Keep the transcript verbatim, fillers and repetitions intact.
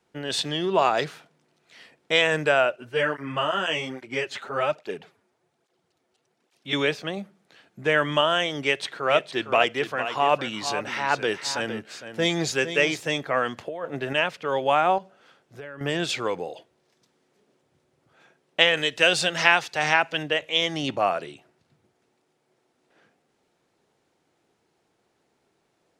in this new life, and uh, their mind gets corrupted. You with me? Their mind gets corrupted, corrupted by different by hobbies, different and, habits and habits and, and things that things they think are important, and after a while, they're miserable. And it doesn't have to happen to anybody.